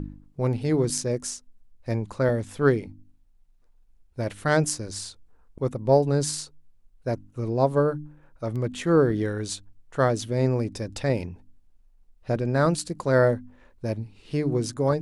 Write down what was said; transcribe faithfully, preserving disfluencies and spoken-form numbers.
when he was six and Claire three, that Francis, with a boldness that the lover of mature years tries vainly to attain, had announced to Claire that he was going